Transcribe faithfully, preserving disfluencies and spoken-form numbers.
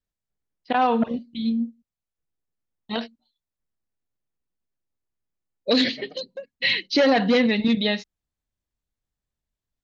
Ciao, merci. Merci. Tu es la bienvenue, bien sûr.